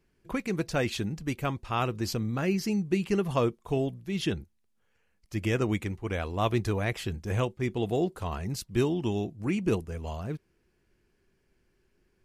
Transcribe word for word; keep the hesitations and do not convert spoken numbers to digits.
A quick invitation to become part of this amazing beacon of hope called Vision. Together we can put our love into action to help people of all kinds build or rebuild their lives.